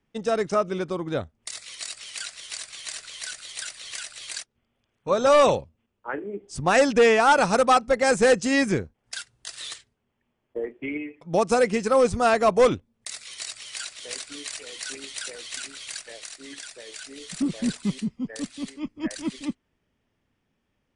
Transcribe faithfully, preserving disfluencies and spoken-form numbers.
तीन चार एक साथ ले लेता, रुक जा। बोलो। हाँ जी। स्माइल दे यार, हर बात पे कैसे है चीज? चीज बहुत सारे खींच रहा हूँ, इसमें आएगा, बोल।